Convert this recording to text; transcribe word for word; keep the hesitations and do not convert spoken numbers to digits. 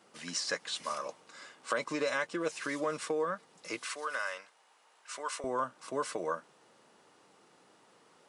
V six model. Frankly to Acura, three one four, eight four nine, four four four four.